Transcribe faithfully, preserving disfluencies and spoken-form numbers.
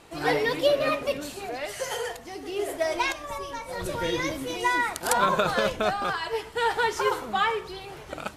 I'm looking at the Juggy's daddy. Oh my god! She's biting.